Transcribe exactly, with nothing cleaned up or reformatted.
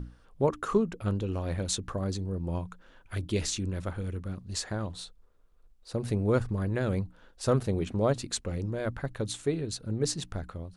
What could underlie her surprising remark, "I guess you never heard about this house"? Something worth my knowing, something which might explain Mayor Packard's fears and Missus Packard.